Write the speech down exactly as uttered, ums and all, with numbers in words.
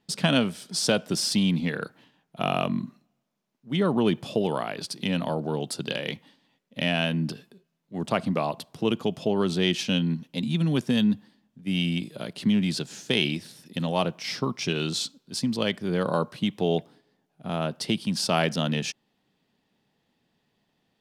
Let's kind of set the scene here. Um, we are really polarized in our world today, and we're talking about political polarization, and even within the uh, communities of faith, in a lot of churches, it seems like there are people uh, taking sides on issues.